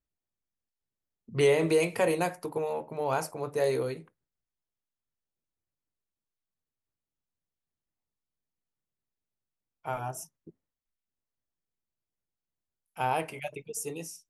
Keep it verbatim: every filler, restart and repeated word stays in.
Bien, bien, Karina, ¿tú cómo, cómo vas? ¿Cómo te ha ido hoy? Ah, s- ah, ¿qué gaticos tienes?